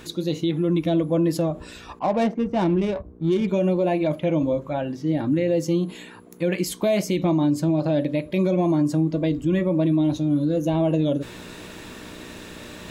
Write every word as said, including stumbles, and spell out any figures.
यसको चाहिँ safe load निकाल्नु पर्ने छ। अब यसले चाहिँ हामीले यही गर्नको लागि अप्ठ्यारो भएको कारणले चाहिँ हामीले यसलाई चाहिँ एउटा स्क्वायर सेपमा मान्छौँ अथवा एउटा रेक्टेङ्गलमा मान्छौँ। तपाईँ जुनै पनि बनाउन सक्नुहुन्छ जहाँबाट गर्दा